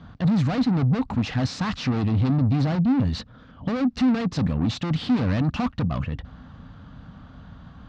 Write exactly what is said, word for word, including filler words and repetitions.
And he's writing a book which has saturated him with these ideas. Only two nights ago we stood here and talked about it.